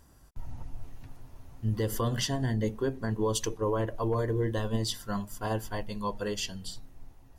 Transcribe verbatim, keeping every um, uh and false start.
Their function and equipment was to provide avoidable damage from fire fighting operations.